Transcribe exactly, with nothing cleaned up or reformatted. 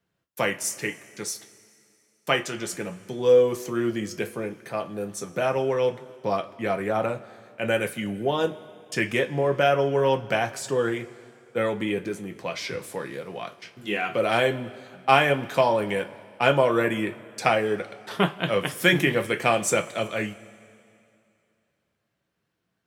fights take just fights are just gonna blow through these different continents of Battle World, blah, yada yada. And then if you want to get more Battle World backstory, there will be a Disney Plus show for you to watch. Yeah. But I'm I am calling it. I'm already tired of thinking of the concept of a